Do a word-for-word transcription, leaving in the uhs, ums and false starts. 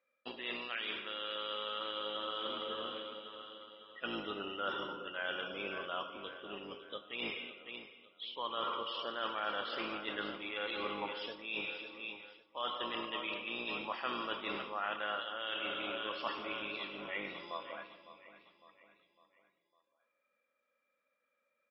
الحمد لله رب العالمين والعاقبة للمتقين الصلاة والسلام على سيد الأنبياء والمرسلين خاتم النبيين محمد وعلى آله وصحبه أجمعين.